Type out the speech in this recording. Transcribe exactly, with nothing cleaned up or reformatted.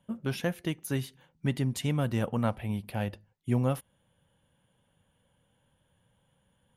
beschäftigt sich mit dem Thema der Unabhängigkeit junger